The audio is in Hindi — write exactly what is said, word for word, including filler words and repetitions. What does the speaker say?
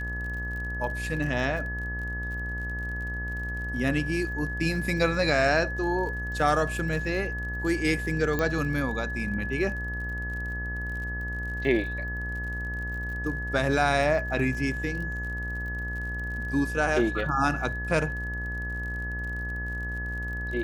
ऑप्शन है, यानी कि वो तीन सिंगर ने गाया है तो चार ऑप्शन में से कोई एक सिंगर होगा जो उनमें होगा तीन में, ठीक है? ठीक है। तो पहला है अरिजीत सिंह, दूसरा है फरहान अख्तर,